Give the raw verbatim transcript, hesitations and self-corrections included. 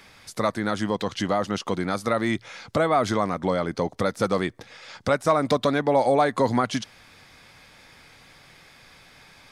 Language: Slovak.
Straty na životoch či vážne škody na zdraví prevážila nad lojalitou k predsedovi. Predsa len toto nebolo o lajkoch Mačič...